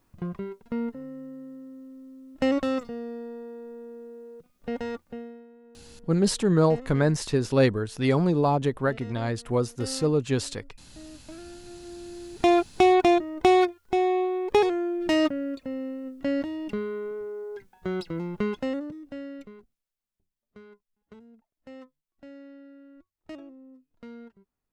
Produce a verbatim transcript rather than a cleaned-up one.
When Mister Mill commenced his labors, the only logic recognized was the syllogistic.